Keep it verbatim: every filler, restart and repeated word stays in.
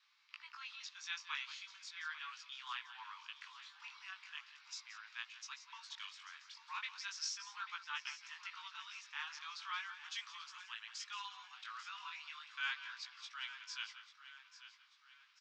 Technically, he's possessed by a human spirit known as Eli Morrow and completely unconnected to the Spirit of Vengeance like most Ghost Riders. Robbie possesses similar but not identical abilities as Ghost Rider, which includes the Flaming Skull, the durability, healing factor, super strength, et cetera.